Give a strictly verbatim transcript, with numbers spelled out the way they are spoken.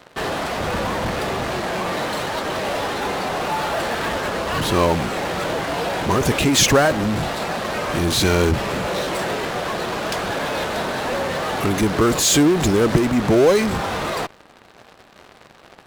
So Martha K. Stratton is uh, going to give birth soon to their baby boy.